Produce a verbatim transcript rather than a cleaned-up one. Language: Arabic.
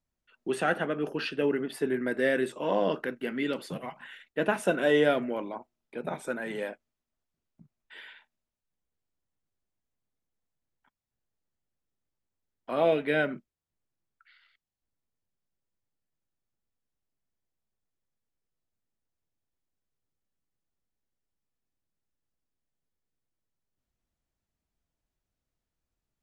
وساعتها بقى بيخش دوري بيبسي للمدارس. اه كانت جميله بصراحه. كانت احسن ايام والله. كانت احسن ايام. اه جامد.